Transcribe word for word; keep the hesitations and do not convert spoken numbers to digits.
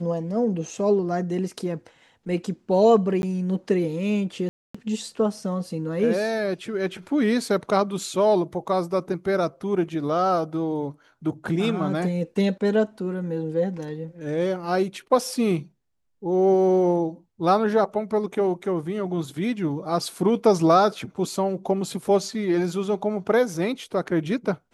não é não? Do solo lá deles que é meio que pobre em nutrientes, esse tipo de situação, assim, não é isso? É, ti- é tipo isso, é por causa do solo, por causa da temperatura de lá, do, do clima, Ah, né? tem, tem temperatura mesmo, verdade. É, aí tipo assim, o, lá no Japão, pelo que eu, que eu vi em alguns vídeos, as frutas lá, tipo, são como se fosse, eles usam como presente, tu acredita?